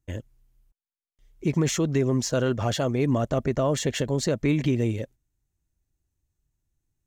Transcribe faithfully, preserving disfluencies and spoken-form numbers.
हैं। एक में शुद्ध एवं सरल भाषा में माता पिता और शिक्षकों से अपील की गई है